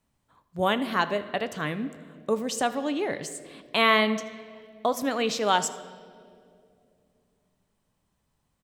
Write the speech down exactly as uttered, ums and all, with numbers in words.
one habit at a time over several years. And ultimately, she lost